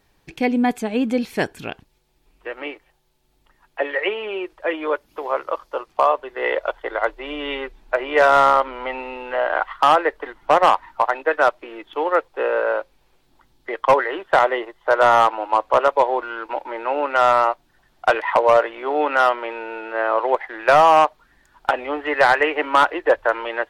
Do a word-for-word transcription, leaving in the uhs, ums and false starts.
كلمة عيد الفطر. جميل. العيد أيتها الأخت الفاضلة أخي العزيز هي من حالة الفرح، وعندنا في سورة في قول عيسى عليه السلام وما طلبه المؤمنون الحواريون من روح الله أن ينزل عليهم مائدة من